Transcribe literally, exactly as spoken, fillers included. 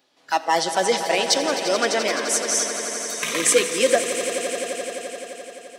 capaz de fazer frente a uma gama de ameaças. Em seguida,